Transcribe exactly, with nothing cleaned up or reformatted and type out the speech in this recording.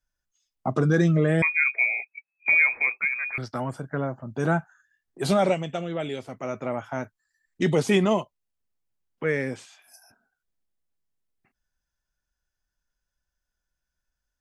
aprender inglés. Estamos cerca de la frontera. Es una herramienta muy valiosa para trabajar. Y pues sí, no. Pues